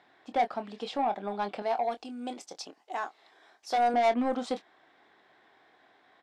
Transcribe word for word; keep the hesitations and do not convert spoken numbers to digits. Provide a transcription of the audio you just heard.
de der komplikationer, der nogle gange kan være over de mindste ting. Ja. Sådan med, at nu har du set